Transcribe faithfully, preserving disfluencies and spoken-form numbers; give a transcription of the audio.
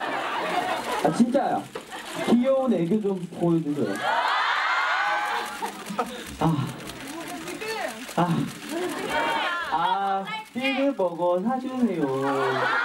아 진짜야. 귀여운 애교 좀 보여주세요. 아, 아, 아, 찌개 먹어 사주세요.